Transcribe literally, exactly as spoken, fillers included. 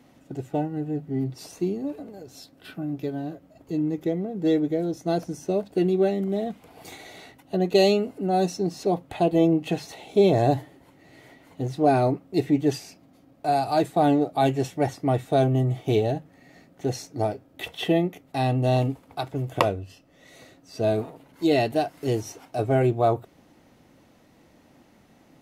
for the fun of it, we'd see it. Let's try and get out in the camera. There we go. It's nice and soft anyway in there. And again, nice and soft padding just here as well. If you just, uh, I find I just rest my phone in here, just like ka-chink, and then up and close. So yeah, that is a very well